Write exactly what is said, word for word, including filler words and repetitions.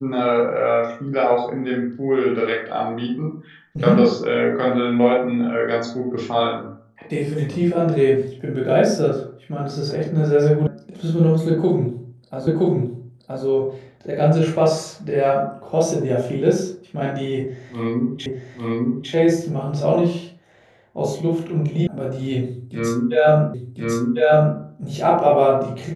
äh, Spiele auch in dem Pool direkt anbieten. Ich glaube, das äh, könnte den Leuten äh, ganz gut gefallen. Definitiv, André. Ich bin begeistert. Ich meine, das ist echt eine sehr, sehr gute. Jetzt müssen wir noch ein bisschen gucken. Also gucken. Also der ganze Spaß, der kostet ja vieles. Ich meine, die mhm. Mhm. Chase, die machen es auch nicht aus Luft und Liebe, aber die, die mhm. ziehen ja, die ziehen ja nicht ab, aber die kriegen